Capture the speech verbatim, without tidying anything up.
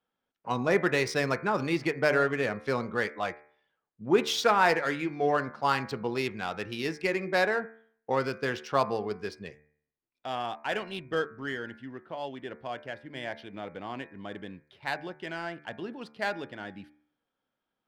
on Labor Day saying like, no, the knee's getting better every day. I'm feeling great. Like, which side are you more inclined to believe now, that he is getting better or that there's trouble with this knee? Uh, I don't need Bert Breer. And if you recall, we did a podcast. You may actually not have been on it. It might have been Kadlick and I. I believe it was Kadlick and I, the